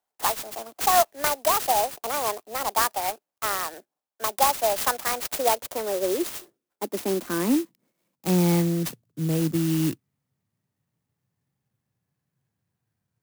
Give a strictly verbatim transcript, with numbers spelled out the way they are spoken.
licensing. So my guess is, and I am not a doctor, um, my guess is sometimes two eggs can release at the same time, and maybe